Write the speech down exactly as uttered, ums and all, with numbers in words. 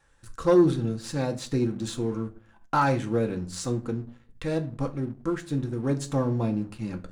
Clothes in a sad state of disorder, eyes red and sunken, Tad Butler burst into the Red Star mining camp,